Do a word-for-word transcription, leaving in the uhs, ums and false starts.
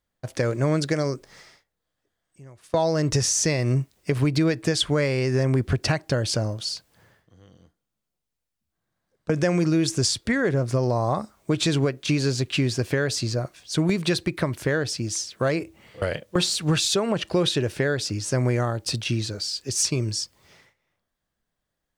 left out. No one's going to, you know, fall into sin. If we do it this way, then we protect ourselves. Mm-hmm. But then we lose the spirit of the law, which is what Jesus accused the Pharisees of. So we've just become Pharisees, right? Right. We're we're so much closer to Pharisees than we are to Jesus, it seems.